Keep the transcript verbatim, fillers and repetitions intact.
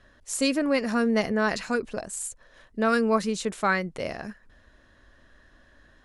Stephen went home that night hopeless, knowing what he should find there.